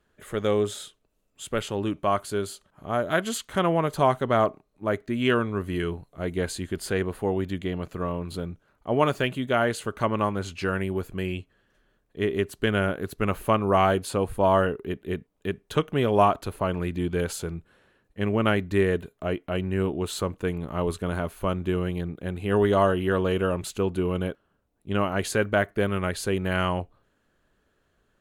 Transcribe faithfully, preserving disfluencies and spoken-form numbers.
for those special loot boxes. I, I just kind of want to talk about like the year in review, I guess you could say, before we do Game of Thrones. And I want to thank you guys for coming on this journey with me. It, it's been a it's been a fun ride so far. It it it took me a lot to finally do this, and and when I did, I, I knew it was something I was going to have fun doing, and, and here we are a year later, I'm still doing it. You know, I said back then and I say now,